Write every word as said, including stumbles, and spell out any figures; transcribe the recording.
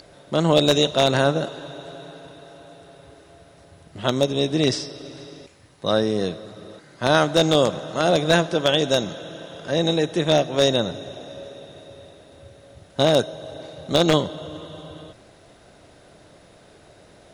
من هو الذي قال هذا؟ محمد بن إدريس. طيب ها عبد النور، ما لك ذهبت بعيدا، أين الاتفاق بيننا؟ هات من هو؟